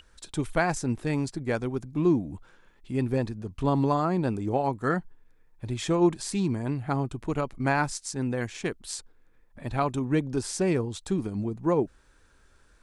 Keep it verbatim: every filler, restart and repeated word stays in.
to fasten things together with glue. He invented the plumb line and the auger, and he showed seamen how to put up masts in their ships, and how to rig the sails to them with rope.